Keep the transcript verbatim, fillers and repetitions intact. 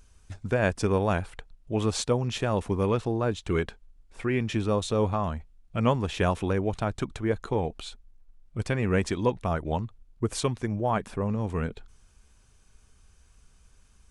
There to the left was a stone shelf with a little ledge to it, three inches or so high, and on the shelf lay what I took to be a corpse. At any rate it looked like one, with something white thrown over it.